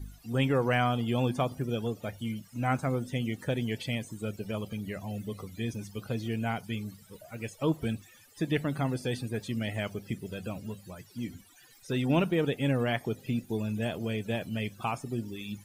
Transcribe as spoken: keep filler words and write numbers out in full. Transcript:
linger around and you only talk to people that look like you, nine times out of ten, you're cutting your chances of developing your own book of business because you're not being, I guess, open to different conversations that you may have with people that don't look like you. So you want to be able to interact with people, and that way that may possibly lead